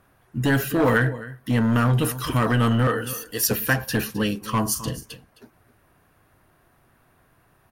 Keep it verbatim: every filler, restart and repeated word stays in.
Therefore, the amount of carbon on Earth is effectively constant.